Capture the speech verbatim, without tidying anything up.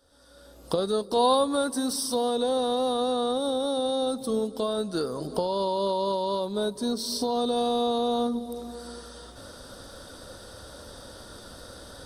قد قامت الصلاة قد قامت الصلاة